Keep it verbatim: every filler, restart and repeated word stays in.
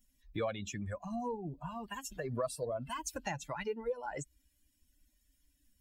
the audience, you can go, oh, oh, that's what they rustle around. That's what that's for. I didn't realize.